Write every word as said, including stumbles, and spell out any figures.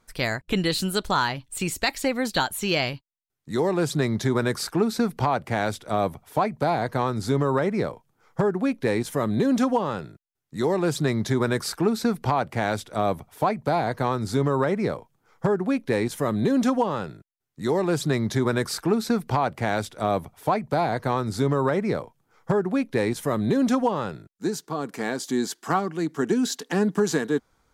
Care. Conditions apply. See Specsavers dot c a. You're listening to an exclusive podcast of Fight Back on Zoomer Radio. Heard weekdays from noon to one. You're listening to an exclusive podcast of Fight Back on Zoomer Radio. Heard weekdays from noon to one. You're listening to an exclusive podcast of Fight Back on Zoomer Radio. Heard weekdays from noon to one. This podcast is proudly produced and presented